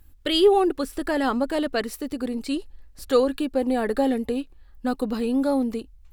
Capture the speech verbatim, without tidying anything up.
Pre owned పుస్తకాల అమ్మకాల పరిస్థితి గురించి స్టోర్ కీపర్ని అడగాలంటే నాకు భయంగా ఉంది.